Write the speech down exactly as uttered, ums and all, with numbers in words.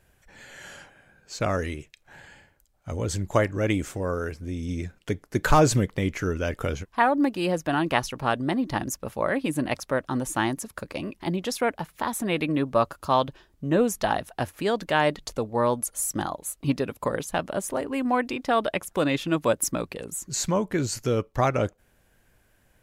Sorry, I wasn't quite ready for the, the the cosmic nature of that question. Harold McGee has been on Gastropod many times before. He's an expert on the science of cooking, and he just wrote a fascinating new book called Nosedive, A Field Guide to the World's Smells. He did, of course, have a slightly more detailed explanation of what smoke is. Smoke is the product